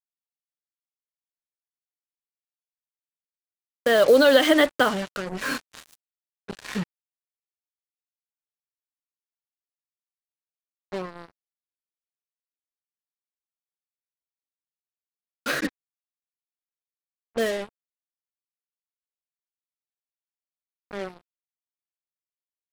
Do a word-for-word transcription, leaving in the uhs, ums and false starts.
네, 오늘도 해냈다, 약간. 어. 네. 네.